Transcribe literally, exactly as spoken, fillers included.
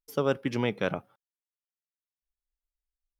Server PageMakera.